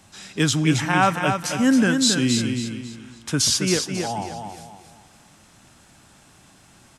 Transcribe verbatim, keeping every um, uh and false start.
is we, is have, we have a tendency, a tendency to see, to see it wrong. It wrong.